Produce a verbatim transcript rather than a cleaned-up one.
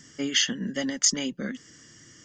than its neighbors.